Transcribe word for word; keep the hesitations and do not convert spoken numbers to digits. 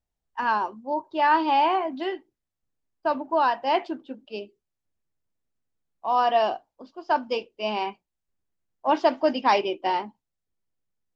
हाँ, वो क्या है जो सबको आता है छुप छुप के, और अ, उसको सब देखते हैं और सबको दिखाई देता है।